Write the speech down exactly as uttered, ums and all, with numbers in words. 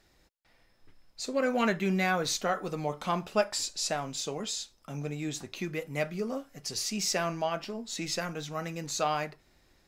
So what I want to do now is start with a more complex sound source. I'm going to use the Qubit Nebula. It's a C-Sound module. C-Sound is running inside.